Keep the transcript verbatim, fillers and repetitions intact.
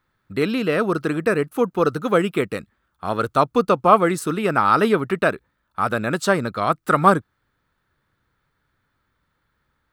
டெல்லில ஒருத்தர்கிட்ட red fort போறதுக்கு வழி கேட்டேன், அவரு தப்பு தப்பா வழி சொல்லி என்ன அலைய விட்டுட்டாரு, அத நெனச்சா எனக்கு ஆத்திரமா இருக்கு.